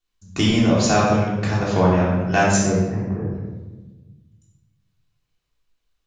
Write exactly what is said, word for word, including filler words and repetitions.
Dean of Southern California landscape painter.